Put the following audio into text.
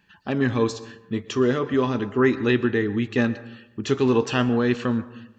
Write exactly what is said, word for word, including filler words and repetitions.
I'm your host, Nick Torrey. I hope you all had a great Labor Day weekend. We took a little time away from